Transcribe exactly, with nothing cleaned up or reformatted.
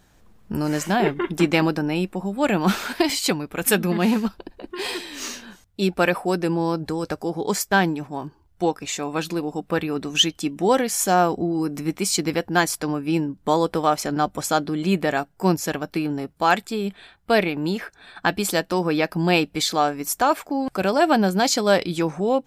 Ну, не знаю, дійдемо до неї і поговоримо, що ми про це думаємо. І переходимо до такого останнього, поки що важливого періоду в житті Бориса. У дві тисячі дев'ятнадцятому він балотувався на посаду лідера консервативної партії, переміг, а після того, як Мей пішла у відставку, королева назначила його